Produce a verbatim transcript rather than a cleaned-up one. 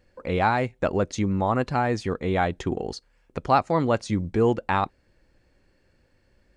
A I that lets you monetize your A I tools. The platform lets you build apps